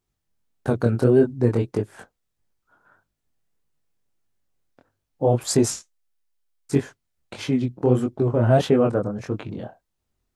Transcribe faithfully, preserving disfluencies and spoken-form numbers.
Takıntılı dedektif. Obsesif kişilik bozukluğu falan her şey vardı adamda, çok iyi ya.